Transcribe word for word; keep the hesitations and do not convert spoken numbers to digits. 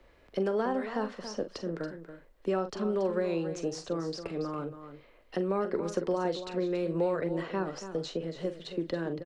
In the latter half of September, the autumnal rains and storms came on, and Margaret was obliged to remain more in the house than she had hitherto done,